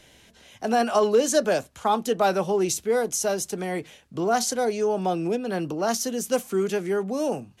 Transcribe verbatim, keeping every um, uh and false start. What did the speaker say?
And then Elizabeth, prompted by the Holy Spirit, says to Mary, "Blessed are you among women, and blessed is the fruit of your womb."